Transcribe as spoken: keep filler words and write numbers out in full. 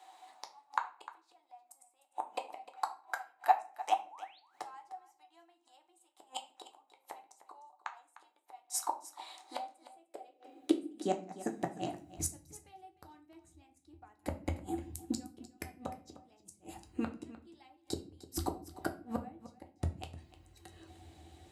Artificial lens से उड़ने लगे कर सकते हैं। तो आज हम इस वीडियो में ये भी सीखेंगे कि उन डिफेक्ट्स को आईज के डिफेक्ट्स को लेंस से करेक्ट किया जा सकता है। सबसे पहले कॉन्वेक्स लेंस की बात करते हैं जो कि कन्वर्जिंग लेंस है, मतलब कि लाइट की बीम्स को कन्वर्ज करता है।